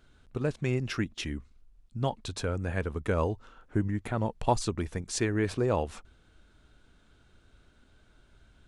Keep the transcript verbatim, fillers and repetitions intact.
But let me entreat you not to turn the head of a girl whom you cannot possibly think seriously of.